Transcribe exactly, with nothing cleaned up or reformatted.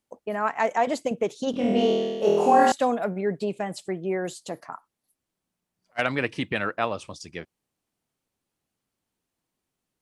You know, I, I just think that he can be a cornerstone of your defense for years to come. All right, I'm going to keep in. Ellis wants to give.